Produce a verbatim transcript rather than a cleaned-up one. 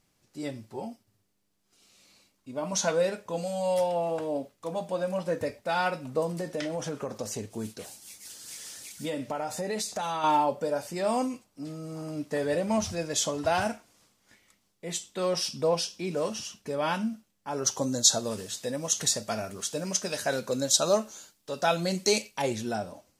tiempo y vamos a ver cómo, cómo podemos detectar dónde tenemos el cortocircuito. Bien, para hacer esta operación mmm, deberemos de desoldar estos dos hilos que van a los condensadores. Tenemos que separarlos. Tenemos que dejar el condensador totalmente aislado,